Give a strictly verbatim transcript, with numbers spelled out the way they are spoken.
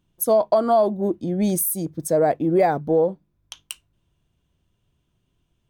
Tụọ ọnụọgụ iri isii pụtara iri abụọ.